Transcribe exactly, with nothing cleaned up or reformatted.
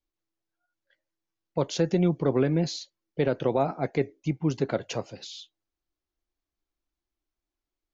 Potser teniu problemes per a trobar aquest tipus de carxofes.